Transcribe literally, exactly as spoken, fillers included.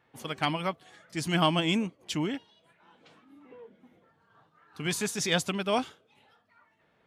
von der Kamera gehabt. Diesmal haben wir ihn, Chewie. Du bist jetzt das erste Mal da?